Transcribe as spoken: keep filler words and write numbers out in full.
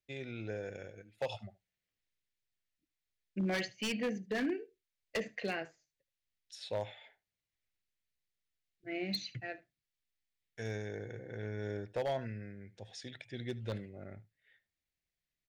ال- الفخمة. مرسيدس بنز اس كلاس. صح. ماشي حلو. آه، آه، طبعا تفاصيل كتير جدا. آه،